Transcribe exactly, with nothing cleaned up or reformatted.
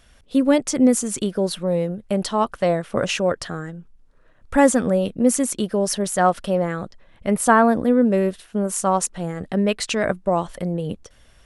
He went to Missus Eagles' room and talked there for a short time. Presently, Missus Eagles herself came out and silently removed from the saucepan a mixture of broth and meat.